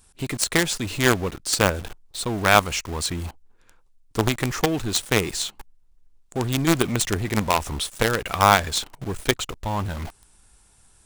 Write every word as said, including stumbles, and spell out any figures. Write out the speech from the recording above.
He could scarcely hear what it said, so ravished was he, though he controlled his face, for he knew that Mister Higginbotham's ferret eyes were fixed upon him.